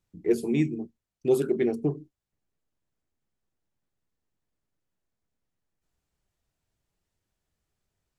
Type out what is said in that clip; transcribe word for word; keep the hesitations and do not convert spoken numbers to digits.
eso mismo. No sé qué opinas tú.